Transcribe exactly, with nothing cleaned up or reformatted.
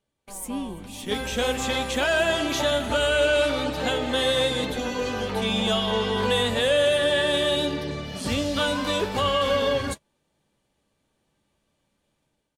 شکر شکر شوند همه طوطیان هند زین قند پارس